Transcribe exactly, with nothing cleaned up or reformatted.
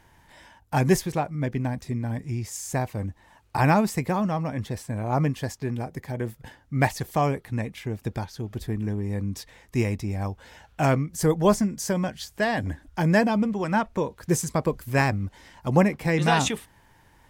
And this was like maybe nineteen ninety-seven. And I was thinking, oh, no, I'm not interested in that. I'm interested in like the kind of metaphoric nature of the battle between Louis and the A D L. Um, so it wasn't so much then. And then I remember when that book, this is my book, Them, and when it came is that out... Your,